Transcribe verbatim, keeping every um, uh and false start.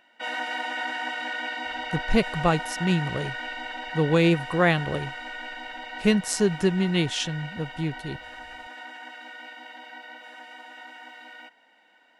The pick bites meanly, the wave grandly, hints a diminution of beauty.